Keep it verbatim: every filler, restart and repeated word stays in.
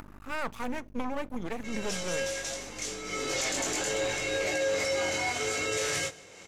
ห้าพันเนี่ยมึงรู้ไหมกูอยู่ได้ทั้งเดือนเลย